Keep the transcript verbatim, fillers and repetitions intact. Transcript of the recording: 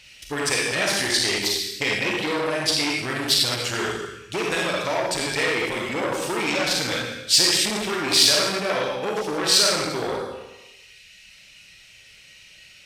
Pretend Masterscapes can make your landscape dreams come true. Give them a call today for your free estimate. six two three, seven zero, zero four seven four.